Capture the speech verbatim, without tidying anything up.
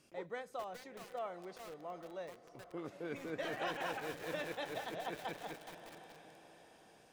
Hey, Brent saw a shooting star and wished for longer legs.